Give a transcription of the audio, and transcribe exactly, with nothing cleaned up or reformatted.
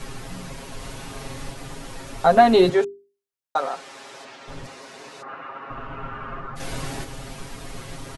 啊，那你就算了。